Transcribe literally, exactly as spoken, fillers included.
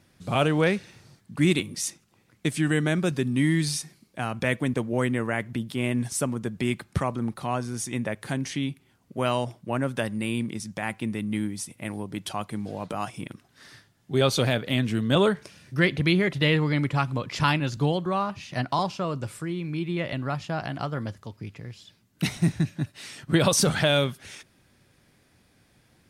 By the way, greetings. If you remember the news uh, back when the war in Iraq began, some of the big problem causes in that country, well, one of that name is back in the news, and we'll be talking more about him. We also have Andrew Miller. Great to be here. Today we're going to be talking about China's gold rush and also the free media in Russia and other mythical creatures. We also have